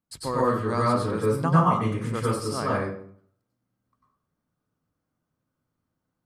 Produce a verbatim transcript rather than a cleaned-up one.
This part of your browser does not mean you can trust the site.